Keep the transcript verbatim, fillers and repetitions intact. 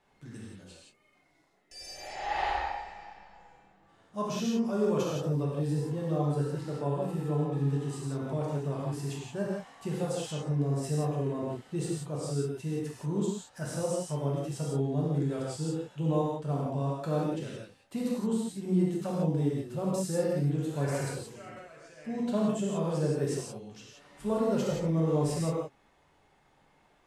bildirildi. ABŞ'ın Iowa ştatında prezidentliğe namizədliklə bağlı fevralın birində keçirilən partiya daxili seçkidə Texas ştatından senator olan respublikaçı Ted Cruz əsas favorit hesab olunan milyardçı Donald Trump'a qalib gəlir. Ted Cruz iyirmi yeddi tam onda idi, Trump isə iyirmi dörd faiz səs alır. Bu Trump üçün ağır zərbə hesab olunur. Florida ştatından olan senat